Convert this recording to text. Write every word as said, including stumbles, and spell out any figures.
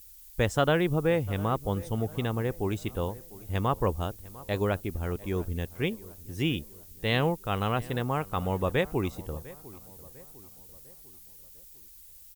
পেচাদাৰীভাৱে হেমা পঞ্চমুখী নামেৰে পৰিচিত হেমা প্ৰভাথ এগৰাকী ভাৰতীয় অভিনেত্ৰী যি তেওঁৰ কানাড়া চিনেমাৰ কামৰ বাবে পৰিচিত।